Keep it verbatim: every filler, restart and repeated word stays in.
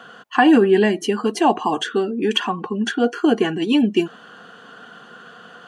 还有一类结合轿跑车与敞篷车特点的硬顶